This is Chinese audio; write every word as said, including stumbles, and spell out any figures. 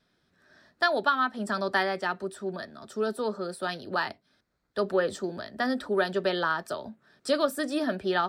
但我爸妈平常都待在家不出门哦，除了做核酸以外都不会出门，但是突然就被拉走，结果司机很疲劳，